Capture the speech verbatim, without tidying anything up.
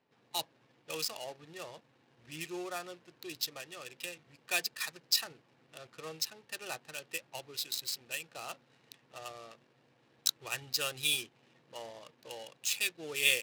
업. 여기서 업은요, 위로라는 뜻도 있지만요, 이렇게 위까지 가득 찬 어, 그런 상태를 나타낼 때 up을 쓸 수 있습니다. 그러니까 어, 완전히 뭐 또 최고의